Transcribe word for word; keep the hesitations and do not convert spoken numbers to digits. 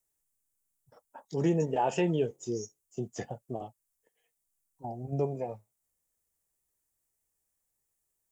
우리는 야생이었지, 진짜. 막, 어, 운동장.